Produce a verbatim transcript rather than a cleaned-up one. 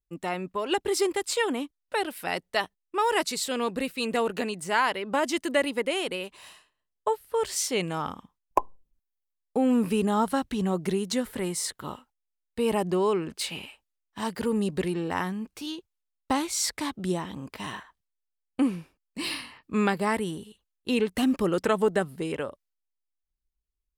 In tempo, la presentazione? Perfetta. Ma ora ci sono briefing da organizzare, budget da rivedere. O forse no. Un Vinova Pinot Grigio fresco, pera dolce, agrumi brillanti, pesca bianca. Mm. Magari il tempo lo trovo davvero.